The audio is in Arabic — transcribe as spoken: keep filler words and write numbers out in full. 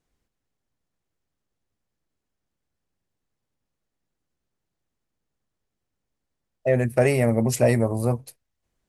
ايوه للفريق، ما جابوش لعيبه بالظبط.